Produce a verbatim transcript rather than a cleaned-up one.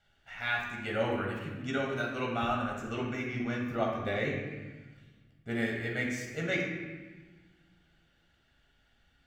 have to get over. And if you can get over that little mountain, that's a little baby win throughout the day, then it, it makes it makes